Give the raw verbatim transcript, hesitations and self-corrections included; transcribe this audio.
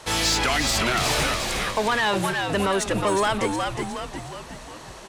Starts now. One of the most beloved